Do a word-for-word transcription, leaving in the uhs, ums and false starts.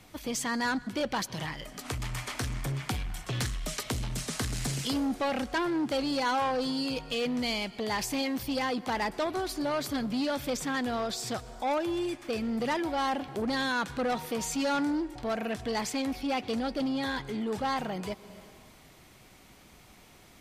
Diocesana de Pastoral. Importante día hoy en eh, Plasencia y para todos los diocesanos. Hoy tendrá lugar una procesión por Plasencia que no tenía lugar de